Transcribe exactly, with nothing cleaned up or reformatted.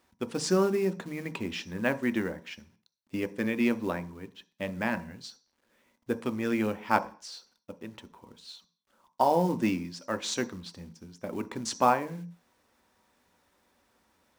The facility of communication in every direction, the affinity of language and manners, the familiar habits of intercourse, all these are circumstances that would conspire